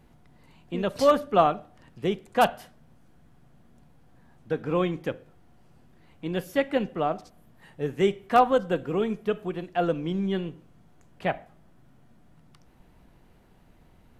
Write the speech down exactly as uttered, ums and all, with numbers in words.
In the first plant, they cut the growing tip. In the second plant, uh, they covered the growing tip with an aluminium cap.